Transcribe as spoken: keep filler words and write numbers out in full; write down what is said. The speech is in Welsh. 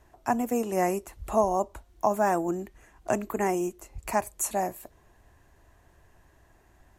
Anifeiliaid pob o fewn yn gwneud cartref.